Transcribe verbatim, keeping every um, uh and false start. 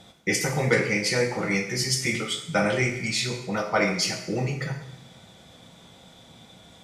Esta convergencia de corrientes y estilos dan al edificio una apariencia única